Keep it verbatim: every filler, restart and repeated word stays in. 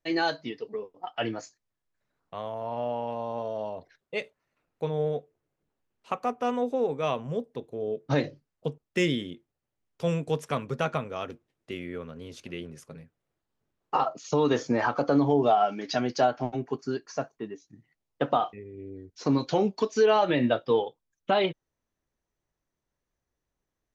いなっていうところがあります。ああ、え、この博多の方がもっとこう、はい。こってり、豚骨感、豚感があるっていうような認識でいいんですかね。あ、そうですね。博多の方がめちゃめちゃ豚骨臭くてですね。やっぱ、えー、その豚骨ラーメンだと、臭い